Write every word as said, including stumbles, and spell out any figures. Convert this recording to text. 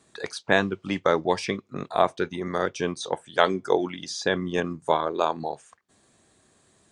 expandably by Washington after the emergence of young goalie Semyon Varlamov.